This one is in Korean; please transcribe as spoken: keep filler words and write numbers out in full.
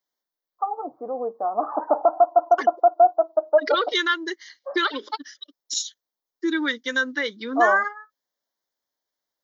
항상 지르고 있지 않아? 그렇긴 한데 그런 지르고 있긴 한데 유난 어.